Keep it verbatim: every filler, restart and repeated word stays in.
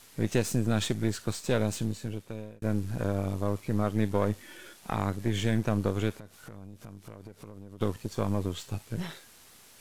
vytěsnit z naší blízkosti, ale já si myslím, že to je jeden uh, velký marný boj. A když je jim tam dobře, tak oni tam pravděpodobně budou chtít s váma zůstat.